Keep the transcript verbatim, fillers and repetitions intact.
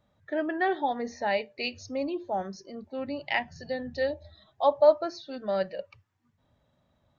Criminal homicide takes many forms including accidental or purposeful murder.